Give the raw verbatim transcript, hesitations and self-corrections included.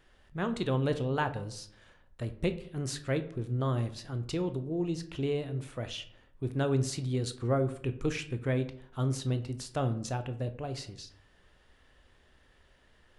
Mounted on little ladders, they pick and scrape with knives until the wall is clear and fresh, with no insidious growth to push the great uncemented stones out of their places.